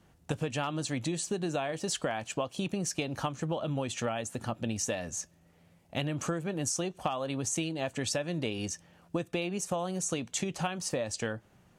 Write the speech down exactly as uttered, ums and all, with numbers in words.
The pajamas reduce the desire to scratch while keeping skin comfortable and moisturized, the company says. An improvement in sleep quality was seen after seven days, with babies falling asleep two times faster,